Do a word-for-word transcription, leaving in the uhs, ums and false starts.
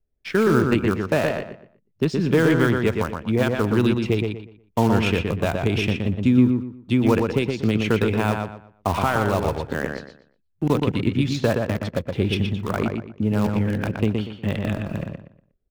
sure that you're fed. This is very, very different. You have to really take ownership of that patient and do do what it takes to make sure they have a higher level of experience. Look, if, if you set expectations right, you know, Aaron, I think uh,